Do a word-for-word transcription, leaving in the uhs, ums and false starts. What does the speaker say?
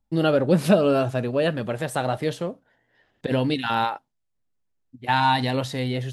una vergüenza lo de las zarigüeyas, me parece hasta gracioso. Pero mira, ya, ya lo sé, y eso